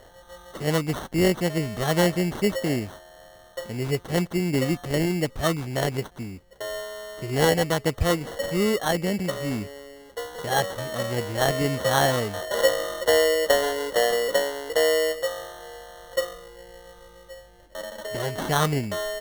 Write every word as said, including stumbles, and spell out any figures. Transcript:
Then of the spirit of his brothers and sisters, and is attempting to reclaim the pug's majesty. It's not about the pug's true identity, that of the dragon tide. John Salmon,